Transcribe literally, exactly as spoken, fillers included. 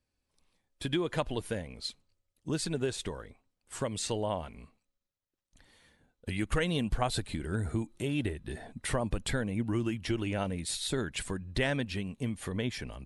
to do a couple of things. Listen to this story from Salon. A Ukrainian prosecutor who aided Trump attorney Rudy Giuliani's search for damaging information on